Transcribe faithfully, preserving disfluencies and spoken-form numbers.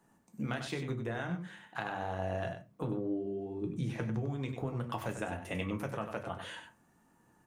ماشية قدام آه ويحبون يكون من قفزات يعني من فترة لفترة.